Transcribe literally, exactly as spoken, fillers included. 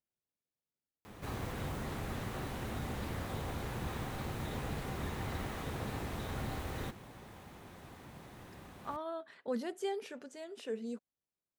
哦，我觉得坚持不坚持是一